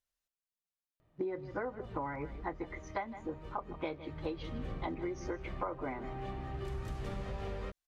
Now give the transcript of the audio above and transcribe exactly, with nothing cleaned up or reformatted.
The Observatory has extensive public education and research programs.